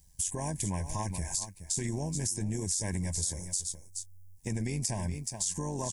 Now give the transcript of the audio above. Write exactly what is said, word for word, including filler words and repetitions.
Subscribe to my podcast so you won't miss the new exciting episodes. In the meantime, scroll up